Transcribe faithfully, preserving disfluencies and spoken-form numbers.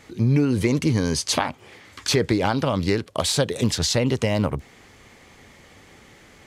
nødvendighedens tvang til at bede andre om hjælp, og så er det interessante, der er, når du